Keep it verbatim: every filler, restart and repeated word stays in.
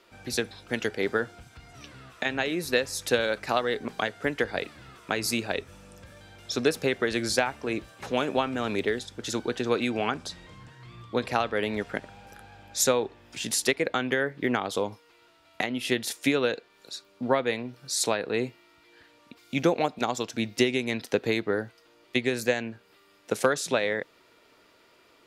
piece of printer paper, and I use this to calibrate my printer height, my Z height. So this paper is exactly zero point one millimeters, which is which is what you want when calibrating your printer. So you should stick it under your nozzle, and you should feel it rubbing slightly. You don't want the nozzle to be digging into the paper, because then the first layer